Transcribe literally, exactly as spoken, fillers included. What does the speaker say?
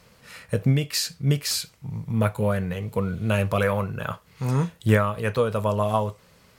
Että miksi, miksi mä koen niin kuin näin paljon onnea. Mm. Ja, ja toi tavallaan auttaa